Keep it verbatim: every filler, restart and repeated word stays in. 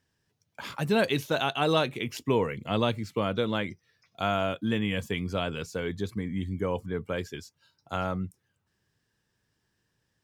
I don't know. It's that I, I like exploring. I like exploring. I don't like uh, linear things either. So it just means you can go off in different places. Um,